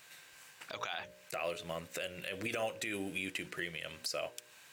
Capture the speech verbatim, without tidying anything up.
Okay. Dollars a month, and, and we don't do YouTube Premium, so.